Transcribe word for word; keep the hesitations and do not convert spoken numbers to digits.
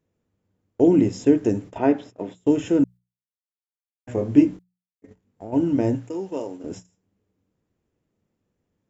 Only certain types of social have a big on mental wellness.